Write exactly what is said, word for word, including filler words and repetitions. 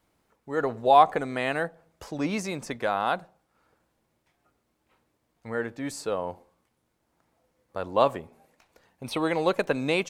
We're to walk in a manner pleasing to God, and we're to do so by loving. And so we're going to look at the nature